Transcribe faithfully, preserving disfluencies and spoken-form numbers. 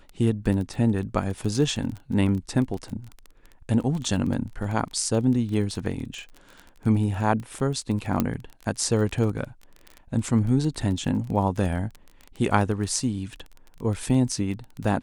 He had been attended by a physician named Templeton, an old gentleman perhaps seventy years of age, whom he had first encountered at Saratoga, and from whose attention while there he either received or fancied that